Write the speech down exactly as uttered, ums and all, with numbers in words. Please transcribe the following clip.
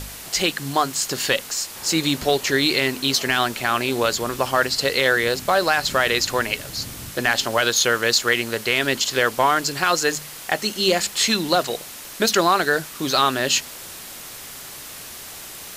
take months to fix. C V Poultry in eastern Allen County was one of the hardest hit areas by last Friday's tornadoes. The National Weather Service rating the damage to their barns and houses at the E F two level. Mister Loniger, who's Amish,